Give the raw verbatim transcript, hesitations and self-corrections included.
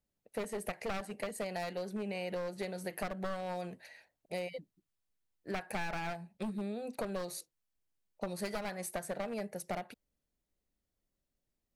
pues esta clásica escena de los mineros llenos de carbón, eh, la cara, ujú, con los, ¿cómo se llaman estas herramientas para